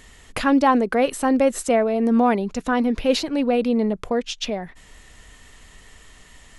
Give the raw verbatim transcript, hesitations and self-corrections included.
Come down the great sunbathed stairway in the morning to find him patiently waiting in a porch chair.